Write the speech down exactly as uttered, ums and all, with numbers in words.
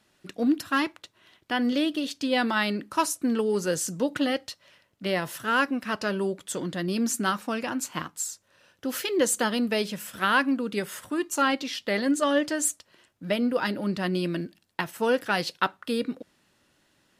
umtreibt, dann lege ich dir mein kostenloses Booklet, der Fragenkatalog zur Unternehmensnachfolge, ans Herz. Du findest darin, welche Fragen du dir frühzeitig stellen solltest, wenn du ein Unternehmen erfolgreich abgeben